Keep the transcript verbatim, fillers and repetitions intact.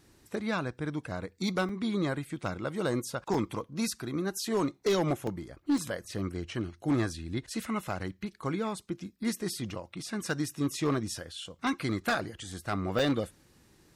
Materiale per educare i bambini a rifiutare la violenza contro discriminazioni e omofobia. In Svezia, invece, in alcuni asili si fanno fare ai piccoli ospiti gli stessi giochi senza distinzione di sesso. Anche in Italia ci si sta muovendo a